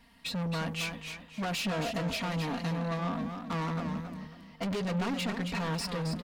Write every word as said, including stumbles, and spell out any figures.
so much, Russia and China and Iran. Um, and given my checkered past and